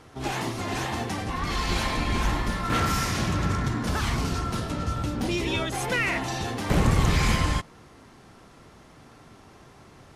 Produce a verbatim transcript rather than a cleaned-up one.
Meteor smash!